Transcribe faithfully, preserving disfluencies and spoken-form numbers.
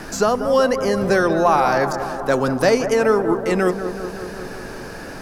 Someone in their lives that when they enter, enter